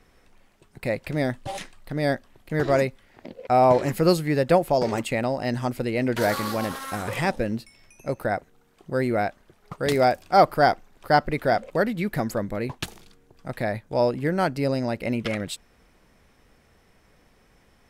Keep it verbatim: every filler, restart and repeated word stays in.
Okay, come here. Come here. Come here, buddy. Oh, and for those of you that don't follow my channel and hunt for the Ender Dragon when it uh, happened... Oh, crap. Where are you at? Where are you at? Oh, crap. Crappity crap. Where did you come from, buddy? Okay, well, you're not dealing, like, any damage.